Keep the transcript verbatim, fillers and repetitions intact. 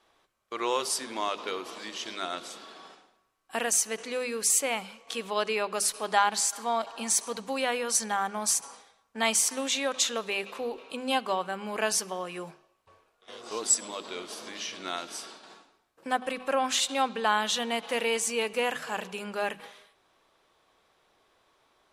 Prosimo te, usliši nas. Razsvetljuj vse, ki vodijo gospodarstvo in spodbujajo znanost, naj služijo človeku in njegovemu razvoju. Prosimo te, usliši nas. Na priprošnjo blažene Terezije Gerhardinger